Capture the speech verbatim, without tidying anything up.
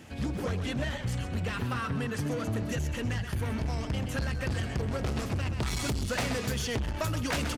You break your necks. We got five minutes for us to disconnect from all intellect and let the rhythm affect. The inhibition, follow your intuition.